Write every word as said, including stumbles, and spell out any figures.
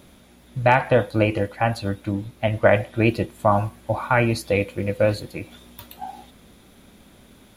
Bactev later transferred to and graduated from Ohio State University.